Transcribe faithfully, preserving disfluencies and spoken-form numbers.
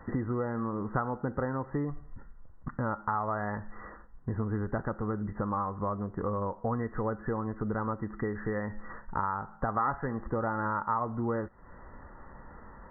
kritizujem samotné prenosy, ale myslím si, že takáto vec by sa mala zvládnuť o niečo lepšie, o niečo dramatickejšie a tá vášeň, ktorá na Aldue